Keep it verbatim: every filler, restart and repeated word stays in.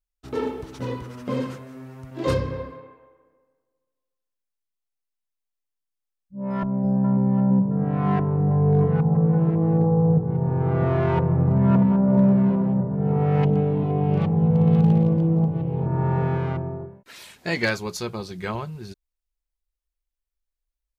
Hey guys, what's up? How's it going? This is